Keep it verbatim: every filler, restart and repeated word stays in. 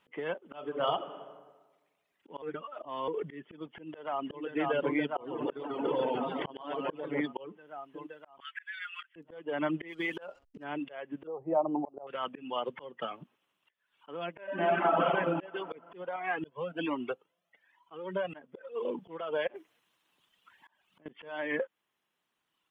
രാവിലെ D C ബുക്സിന്റെ ഒരു ആന്തോളജിയിൽ ഇറങ്ങിയപ്പോൾ സമാജത്തിലിറങ്ങിയപ്പോൾ അതിനെ വിമർശിച്ച ജനം ടി വിയിൽ ഞാൻ രാജ്യദ്രോഹിയാണെന്ന് പറഞ്ഞ അവർ ആദ്യം വാർത്തോർത്താണ്. അതുമായിട്ട് ഞാൻ എൻ്റെ ഒരു വ്യക്തിപരമായ അനുഭവത്തിലുണ്ട്. അതുകൊണ്ട് തന്നെ കൂടാതെ